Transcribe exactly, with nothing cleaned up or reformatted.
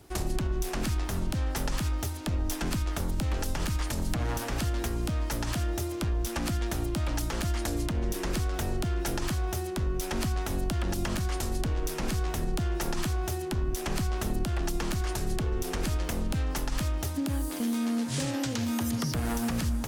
Nothing will burn us out.